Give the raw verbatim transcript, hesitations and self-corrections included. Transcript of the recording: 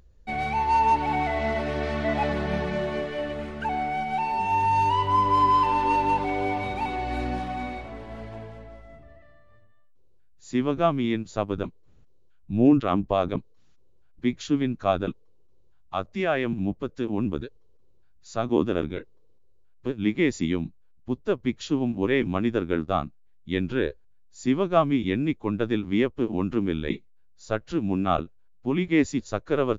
சிவகாமியின் சபதம் மூன்றாம் பாகம். பிக்ஷுவின் காதல். அத்தியாயம் முப்பத்து ஒன்பது. சகோதரர்கள். லிகேசியும் புத்த பிக்ஷுவும் ஒரே மனிதர்கள்தான் என்று சிவகாமி எண்ணிக்கொண்டதில் வியப்பு ஒன்றுமில்லை. சற்று முன்னால் புலிகேசி சக்கரவர்த்தி